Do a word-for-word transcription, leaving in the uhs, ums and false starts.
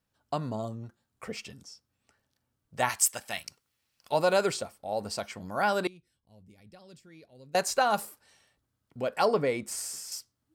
among Christians. That's the thing. All that other stuff, all the sexual morality, all the idolatry, all of that stuff, what elevates